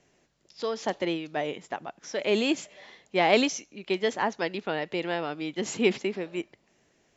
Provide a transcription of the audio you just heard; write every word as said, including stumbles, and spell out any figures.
So Saturday we buy Starbucks. So at least ya at least you can just ask money from like Perumal Mummy just save save a bit